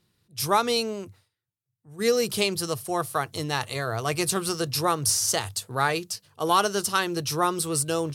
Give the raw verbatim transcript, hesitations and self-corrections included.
drumming really came to the forefront in that era, like in terms of the drum set, right? A lot of the time the drums was known